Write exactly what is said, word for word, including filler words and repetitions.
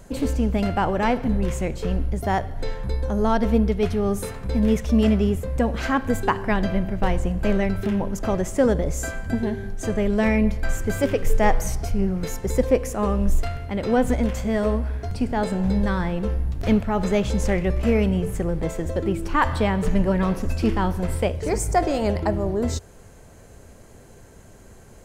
Interesting thing about what I've been researching is that a lot of individuals in these communities don't have this background of improvising. They learned from what was called a syllabus. Mm-hmm. So they learned specific steps to specific songs, and it wasn't until two thousand nine improvisation started appearing in these syllabuses, but these tap jams have been going on since two thousand six. You're studying an evolution.